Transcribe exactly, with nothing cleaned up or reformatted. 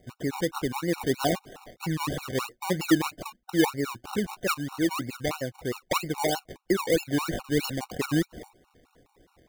que cette semaine peut-être, il serait évidemment tu avais cristallisé le débat entre L droite et L gauche de la matrice.